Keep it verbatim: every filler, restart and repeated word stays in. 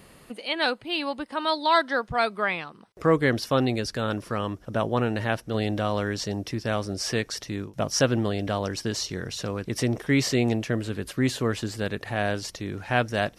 N O P will become a larger program. The program's funding has gone from about one point five million dollars in two thousand six to about seven million dollars this year. So it's increasing in terms of its resources that it has to have that